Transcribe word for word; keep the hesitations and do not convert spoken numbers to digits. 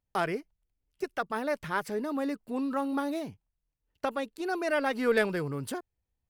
अरे! के तपाईँलाई थाहा छैन मैले कुन रङ मागेँ? तपाईँ किन मेरा लागि यो ल्याउँदै हुनुहुन्छ?